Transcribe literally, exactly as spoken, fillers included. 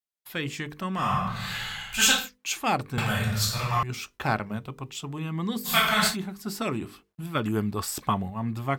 fejsie kto ma. Przyszedł czwarty mail. Skoro mam już karmę, to potrzebuję mnóstwa końskich akcesoriów. Wywaliłem do spamu. Mam dwa